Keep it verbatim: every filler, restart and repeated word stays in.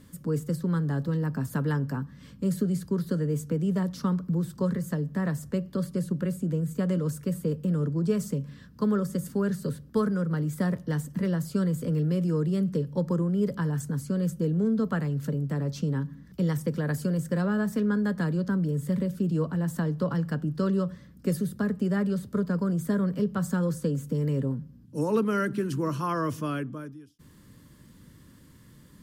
Después de su mandato en la Casa Blanca. En su discurso de despedida, Trump buscó resaltar aspectos de su presidencia de los que se enorgullece, como los esfuerzos por normalizar las relaciones en el Medio Oriente o por unir a las naciones del mundo para enfrentar a China. En las declaraciones grabadas, el mandatario también se refirió al asalto al Capitolio que sus partidarios protagonizaron el pasado seis de enero. All Americans were horrified by the